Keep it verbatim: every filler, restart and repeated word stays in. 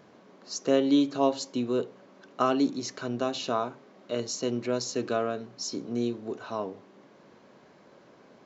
Stanley Toft Stewart Ali Iskandar Shah and Sandrasegaran Sidney Woodhull